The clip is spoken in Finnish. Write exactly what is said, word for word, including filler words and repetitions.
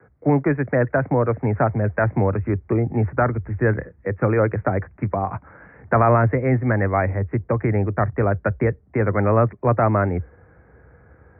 kun kysyt meiltä tässä muodossa, niin saat meiltä tässä muodossa juttuja, niin se tarkoitti sitä, että se oli oikeastaan aika kivaa. Tavallaan se ensimmäinen vaihe, että sitten toki niin tarvittiin laittaa tie- tietokoneella lataamaan niitä